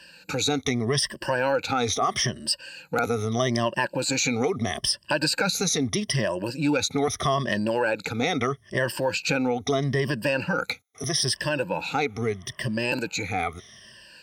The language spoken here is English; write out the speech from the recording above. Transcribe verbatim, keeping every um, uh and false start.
presenting risk-prioritized options rather than laying out acquisition roadmaps. I discussed this in detail with U S Northcom and NORAD Commander, Air Force General Glenn David Van Herk. This is kind of a hybrid command that you have.